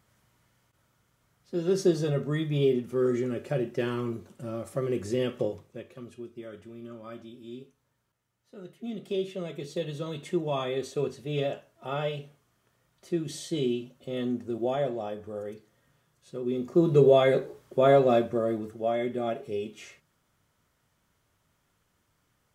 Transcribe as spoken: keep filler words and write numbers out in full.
So this is an abbreviated version. I cut it down uh, from an example that comes with the Arduino I D E. So the communication, like I said, is only two wires, so it's via I two C and the wire library. So we include the wire, wire library with wire dot H.